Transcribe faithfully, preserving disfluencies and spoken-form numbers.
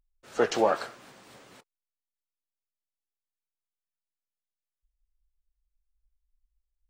for it to work.